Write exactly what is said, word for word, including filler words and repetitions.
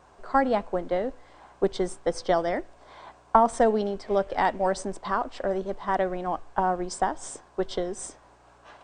cardiac window, which is this gel there. Also, we need to look at Morison's pouch, or the hepatorenal uh, recess, which is